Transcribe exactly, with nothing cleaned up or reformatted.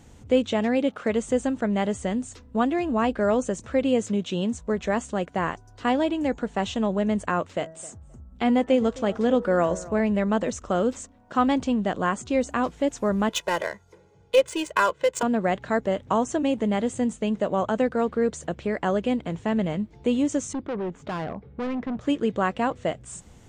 They generated criticism from netizens, wondering why girls as pretty as NewJeans were dressed like that, highlighting their professional women's outfits. And that they looked like little girls wearing their mother's clothes, commenting that last year's outfits were much better. ITZY's outfits on the red carpet also made the netizens think that while other girl groups appear elegant and feminine, they use a super rude style, wearing completely black outfits.